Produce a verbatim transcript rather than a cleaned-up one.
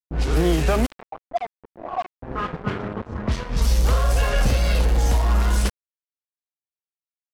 你的命。